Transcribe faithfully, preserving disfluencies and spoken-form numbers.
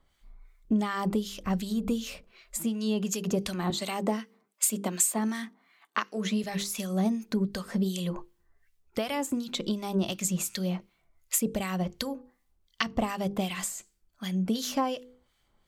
Nádych a výdych, si niekde, kde to máš rada, si tam sama a užívaš si len túto chvíľu. Teraz nič iné neexistuje. Si práve tu a práve teraz. Len dýchaj